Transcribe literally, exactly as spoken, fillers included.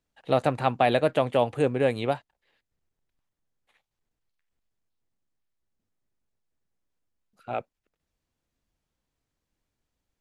เราทำทำไปแล้วก็จองจองเพิ่มไปด้วยอย่างนี้ปะครับ